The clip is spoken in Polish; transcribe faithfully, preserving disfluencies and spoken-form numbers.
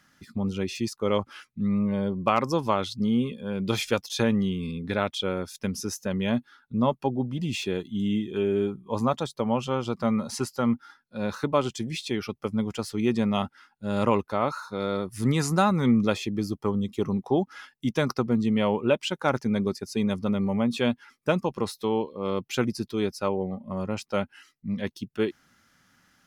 ich mądrzejsi, skoro bardzo ważni, doświadczeni gracze w tym systemie no, pogubili się i oznaczać to może, że ten system chyba rzeczywiście już od pewnego czasu jedzie na rolkach w nieznanym dla siebie zupełnie kierunku i ten, kto będzie miał lepsze karty negocjacyjne w danym momencie, ten po prostu przelicytuje całą resztę ekipy.